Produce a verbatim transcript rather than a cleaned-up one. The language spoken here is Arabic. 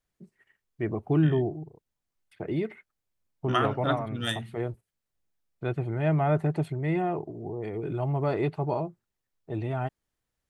بيبقى مم. كله فقير، ما كله عدا عبارة عن ثلاثة في المية. حرفيا ثلاثة في المية، ما عدا ثلاثة في المية واللي هم بقى إيه طبقة اللي هي